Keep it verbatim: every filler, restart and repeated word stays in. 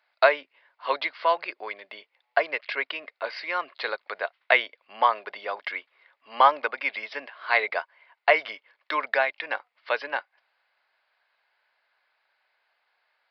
ꯑꯩ ꯍꯧꯖꯤꯛ ꯐꯥꯎꯒꯤ ꯑꯣꯏꯅꯗꯤ ꯑꯩꯅ ꯇ꯭ꯔꯦꯀꯤꯡ ꯑꯁꯨꯌꯥꯝ ꯆꯠꯂꯛꯄꯗ ꯑꯩ ꯃꯥꯡꯕꯗꯤ ꯌꯥꯎꯗ꯭ꯔꯤ꯫ ꯃꯥꯡꯗꯕꯒꯤ ꯔꯤꯖꯟ ꯍꯥꯏꯔꯒ ꯑꯩꯒꯤ ꯇꯨꯔ ꯒꯥꯏꯗꯇꯨꯅ ꯐꯖꯅ